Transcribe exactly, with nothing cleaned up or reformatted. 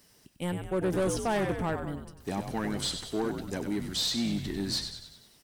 and Porterville's Fire Department. The outpouring of support that we have received is